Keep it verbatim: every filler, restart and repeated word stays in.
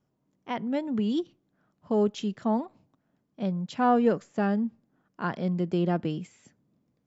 Edmund Wee Ho Chee Kong and Chao Yoke San are in the database